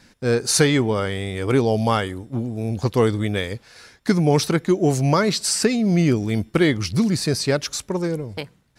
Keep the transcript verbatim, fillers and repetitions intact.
uh, saiu em abril ou maio um relatório do I N E que demonstra que houve mais de cem mil empregos de licenciados que se perderam. Sim.